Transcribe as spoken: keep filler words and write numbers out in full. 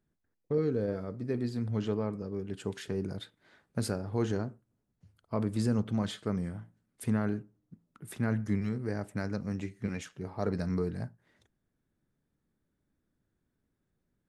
Öyle ya. Bir de bizim hocalar da böyle çok şeyler. Mesela hoca abi vize notumu açıklamıyor. Final final günü veya finalden önceki gün açıklıyor. Harbiden böyle.